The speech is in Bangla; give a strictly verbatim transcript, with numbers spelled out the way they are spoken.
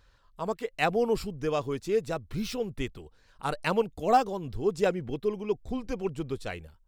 আমাকে এমন ওষুধ দেওয়া হয়েছে যা ভীষণ তেতো আর এমন কড়া গন্ধ যে আমি বোতলগুলো খুলতে পর্যন্ত চাই না।